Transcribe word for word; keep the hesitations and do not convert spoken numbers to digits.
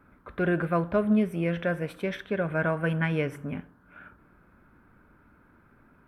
który gwałtownie zjeżdża ze ścieżki rowerowej na jezdnię.